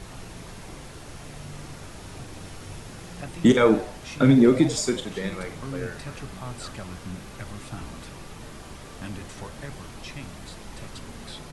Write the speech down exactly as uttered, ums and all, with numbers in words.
I think yeah, I mean, Jokic is such a bandwagon player. Tetrapod skeleton ever found, and it forever changed textbooks.